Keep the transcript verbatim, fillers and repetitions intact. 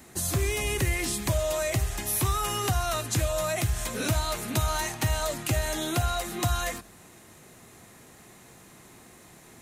Swedish boy, full of joy, love my elk and love my